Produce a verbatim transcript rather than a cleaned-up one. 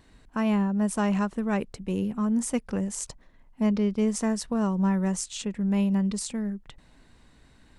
I am, as I have the right to be, on the sick list, and it is as well my rest should remain undisturbed.